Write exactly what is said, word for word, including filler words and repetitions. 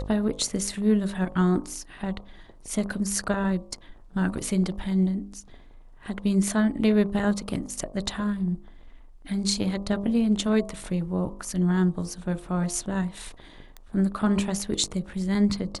by which this rule of her aunt's had circumscribed Margaret's independence, had been silently rebelled against at the time, and she had doubly enjoyed the free walks and rambles of her forest life, from the contrast which they presented